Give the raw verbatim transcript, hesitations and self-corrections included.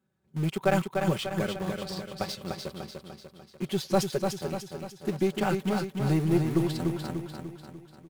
مےٚ چھُ کران خۄش یہِ چھُ سستہٕ تہٕ بیٚیہِ چھُ اتھ منٛز نٔوۍ نٔوۍ لُکھ